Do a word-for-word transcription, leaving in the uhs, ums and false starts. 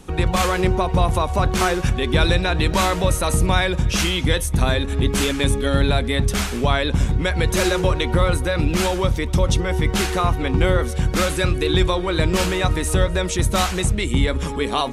The bar and him pop off a fat mile. The girl in the bar bust a smile. She get style. The tamest girl I get wild. Make me tell about the girls them know if it touch me, if it kick off my nerves. Girls them deliver well and know me if it serve them. She start misbehave. We have